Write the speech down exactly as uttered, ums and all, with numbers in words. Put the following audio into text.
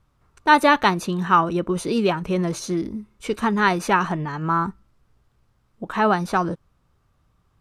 大家感情好也不是一两天的事，去看他一下很难吗？我开玩笑的。